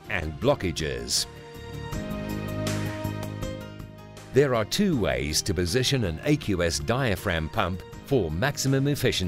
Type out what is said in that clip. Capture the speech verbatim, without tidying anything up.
and blockages. There are two ways to position an A Q S diaphragm pump for maximum efficiency.